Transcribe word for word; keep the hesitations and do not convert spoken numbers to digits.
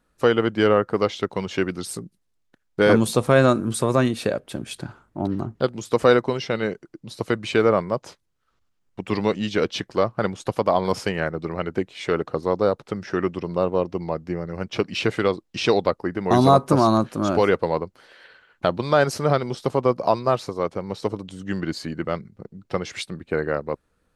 Mustafa ve diğer arkadaşla konuşabilirsin. Ben Ve Mustafa'dan Mustafa'dan şey yapacağım işte ondan. evet, Mustafa ile konuş, hani Mustafa'ya bir şeyler anlat. Bu durumu iyice açıkla. Hani Mustafa da anlasın yani durum. Hani de ki şöyle kazada yaptım, şöyle durumlar vardı maddi hani. Hani çal- işe biraz işe odaklıydım. O yüzden hatta Anlattım s- anlattım spor evet. yapamadım. Ha, bunun aynısını hani Mustafa da anlarsa zaten. Mustafa da düzgün birisiydi. Ben tanışmıştım bir kere galiba.